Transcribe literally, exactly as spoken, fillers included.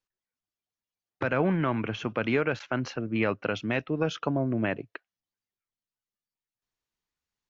Per a un nombre superior es fan servir altres mètodes com el numèric.